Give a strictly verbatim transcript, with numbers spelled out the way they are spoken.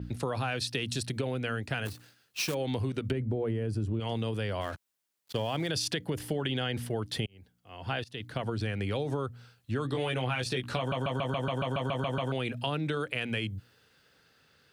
for Ohio State just to go in there and kind of show them who the big boy is, as we all know they are. So I'm going to stick with forty-nine fourteen. Uh, Ohio State covers and the over. You're going Ohio State cover, cover, cover, cover, cover, cover, cover, cover, going under, and they